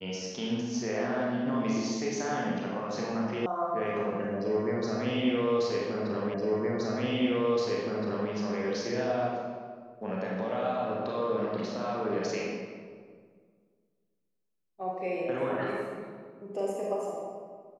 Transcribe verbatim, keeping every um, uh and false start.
Mis quince años, no, mis dieciséis años, la conocí en una fiesta, eh, con la que nos volvimos amigos, después nos volvimos amigos, después entró a la misma universidad, una temporada, todo en otro estado y así. Ok, Pero bueno, entiendo. Entonces, ¿qué pasó?